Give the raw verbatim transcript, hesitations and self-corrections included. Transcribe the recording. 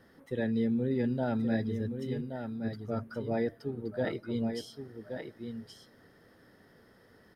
bateraniye muri iyo nama yagize ati “Ntitwakabaye tuvuga ibindi.